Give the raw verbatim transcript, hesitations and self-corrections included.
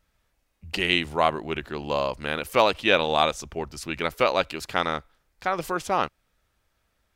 gave Robert Whitaker love, man. It felt like he had a lot of support this week, and I felt like it was kind of kind of the first time.